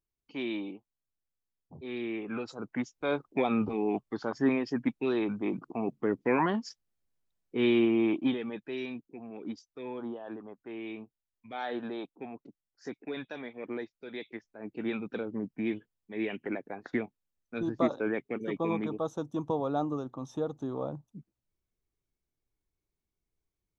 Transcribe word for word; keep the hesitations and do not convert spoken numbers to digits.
que eh, los artistas cuando pues hacen ese tipo de, de como performance eh, y le meten como historia, le meten baile, como que se cuenta mejor la historia que están queriendo transmitir mediante la canción. No Sí, sé si pa- estás de acuerdo ahí supongo que conmigo. pasa el tiempo volando del concierto igual.